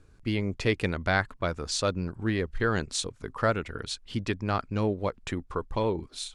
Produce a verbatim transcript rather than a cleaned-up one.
Being taken aback by the sudden reappearance of the creditors, he did not know what to propose.